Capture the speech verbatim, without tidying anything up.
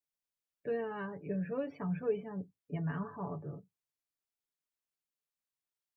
对啊，有时候享受一下也蛮好的。